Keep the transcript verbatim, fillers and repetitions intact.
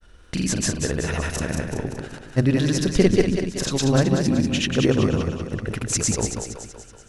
and it is the pity so light and conceal.